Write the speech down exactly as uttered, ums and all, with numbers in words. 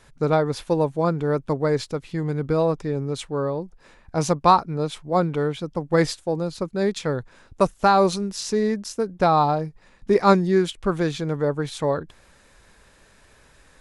that I was full of wonder at the waste of human ability in this world, as a botanist wonders at the wastefulness of nature, the thousand seeds that die, the unused provision of every sort.